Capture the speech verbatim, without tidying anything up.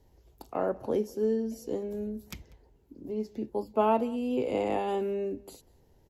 are places in these people's body, and